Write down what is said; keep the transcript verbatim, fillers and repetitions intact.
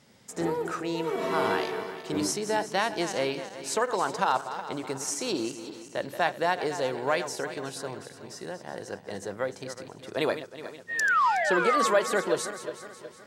cream pie. Can you see that? That is a circle on top, and you can see that, in fact, that is a right circular cylinder. Can you see that? That is a, and it's a very tasty one, too. Anyway, so we're given this right circular